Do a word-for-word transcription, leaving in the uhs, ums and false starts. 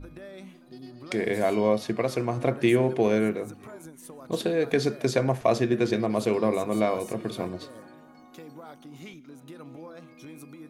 que es algo así para ser más atractivo, poder, no sé, que se te sea más fácil y te sientas más seguro hablando a las otras personas.